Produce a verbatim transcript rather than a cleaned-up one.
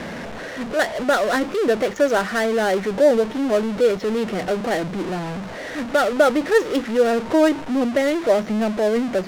like but I think the taxes are high lah. If you go on working holiday actually you can earn quite a bit lah, but but because if you are going comparing for a Singaporean